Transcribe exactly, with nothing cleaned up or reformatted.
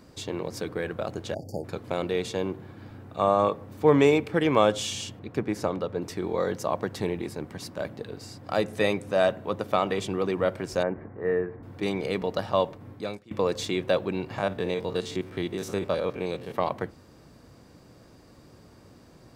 What's so great about the Jack Kent Cooke Foundation? Uh, for me, pretty much, it could be summed up in two words: opportunities and perspectives. I think that what the foundation really represents is being able to help young people achieve that wouldn't have been able to achieve previously by opening up different opportunities.